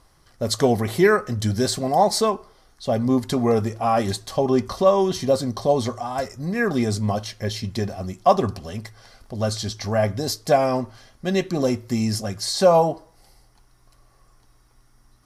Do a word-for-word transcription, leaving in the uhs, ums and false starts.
Let's go over here and do this one also. So I move to where the eye is totally closed. She doesn't close her eye nearly as much as she did on the other blink. But let's just drag this down, manipulate these like so.